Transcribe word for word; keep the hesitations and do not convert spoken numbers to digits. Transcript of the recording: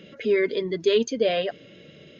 appeared in the day-to-day